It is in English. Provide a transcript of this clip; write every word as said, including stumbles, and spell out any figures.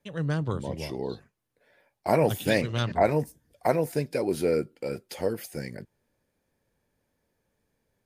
I can't remember. I'm if not it was. sure. I don't I think. Remember. I don't. I don't think that was a, a turf thing.